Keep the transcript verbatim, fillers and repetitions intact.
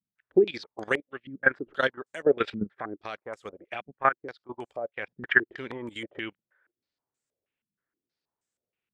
Please rate, review, and subscribe wherever listening to fine podcasts, whether it be Apple Podcasts, Google Podcasts, Stitcher, TuneIn, YouTube.